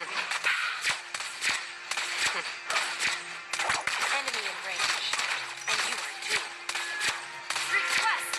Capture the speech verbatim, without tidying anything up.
Enemy in range, and you are doomed. Request